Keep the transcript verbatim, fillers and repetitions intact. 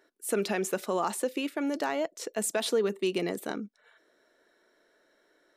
sometimes the philosophy from the diet, especially with veganism.